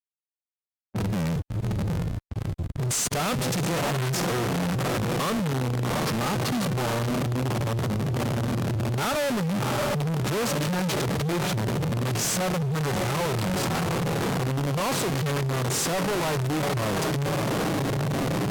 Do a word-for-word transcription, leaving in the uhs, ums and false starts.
stopped to get on his unknown dropped his ball, not only just cashed a prediction of seven hundred dollars, but he was also carrying on several live lead cards.